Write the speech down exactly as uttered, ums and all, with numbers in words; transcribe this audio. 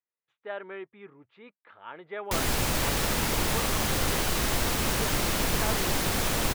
रस्त्यार मेळपी रुचीक खाण जेवण